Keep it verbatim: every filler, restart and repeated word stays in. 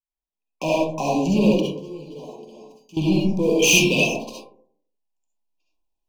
a, a Leonard Philippe Gilbert.